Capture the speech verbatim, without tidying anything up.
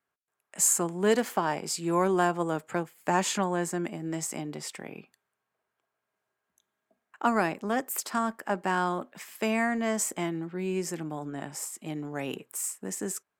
solidifies your level of professionalism in this industry. All right, let's talk about fairness and reasonableness in rates. This is